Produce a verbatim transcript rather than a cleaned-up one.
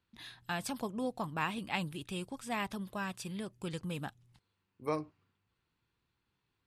à, trong cuộc đua quảng bá hình ảnh vị thế quốc gia thông qua chiến lược quyền lực mềm ạ? Vâng.